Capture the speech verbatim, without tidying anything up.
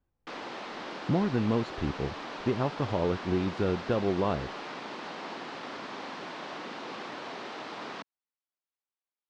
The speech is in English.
More than most people, the alcoholic leads a double life.